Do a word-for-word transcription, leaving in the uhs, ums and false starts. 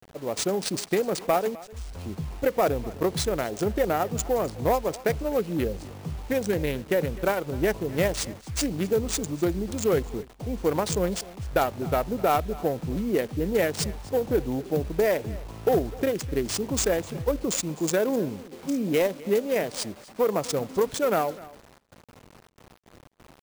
Graduação Sistemas para preparando profissionais antenados com as novas tecnologias. Fez o Enem e quer entrar no I F M S? Se liga no SISU dois mil e dezoito. Informações w w w ponto i f m s ponto e d u ponto b r ou três três cinco sete, oito cinco zero um. I F M S. Formação profissional